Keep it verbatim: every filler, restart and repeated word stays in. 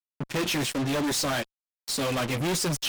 pitchers from the other side. So like if Houston's